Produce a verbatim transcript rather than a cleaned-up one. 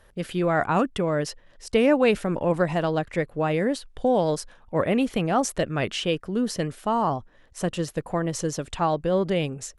If you are outdoors, stay away from overhead electric wires, poles, or anything else that might shake loose and fall, such as the cornices of tall buildings.